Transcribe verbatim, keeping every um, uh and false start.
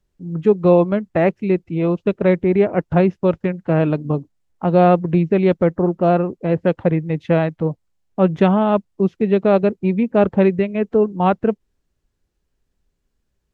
जो government tax लेती है उसका क्राइटेरिया अट्ठाईस परसेंट का है लगभग, अगर आप डीजल या पेट्रोल कार ऐसा खरीदने चाहें तो। और जहां आप उसकी जगह अगर ईवी कार खरीदेंगे तो मात्र